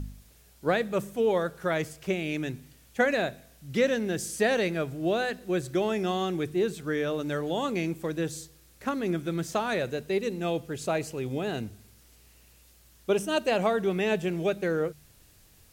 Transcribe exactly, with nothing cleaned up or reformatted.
right before Christ came, and trying to get in the setting of what was going on with Israel and their longing for this coming of the Messiah that they didn't know precisely when. But it's not that hard to imagine what their